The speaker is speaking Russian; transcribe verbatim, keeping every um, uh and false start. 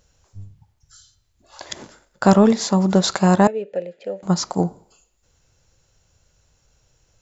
король саудовской аравии полетел в москву